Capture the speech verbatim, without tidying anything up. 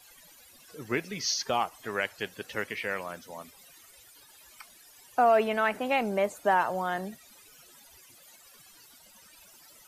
Ridley Scott directed the Turkish Airlines one. Oh, you know, I think I missed that one.